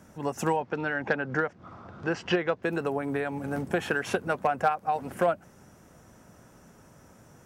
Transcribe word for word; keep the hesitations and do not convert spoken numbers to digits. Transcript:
We'll throw up in there and kind of drift this jig up into the wing dam, and then fish that are sitting up on top out in front